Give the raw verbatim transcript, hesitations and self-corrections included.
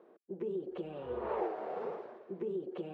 B K B K